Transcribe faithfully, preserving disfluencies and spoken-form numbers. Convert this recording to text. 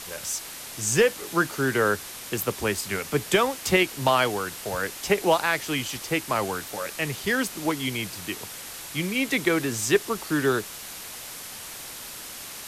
this. ZipRecruiter is the place to do it. But don't take my word for it. Take, well, actually, you should take my word for it. And here's what you need to do. You need to go to ZipRecruiter